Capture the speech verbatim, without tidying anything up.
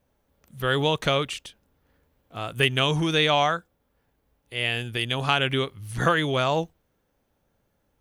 very well coached. Uh, they know who they are, and they know how to do it very well.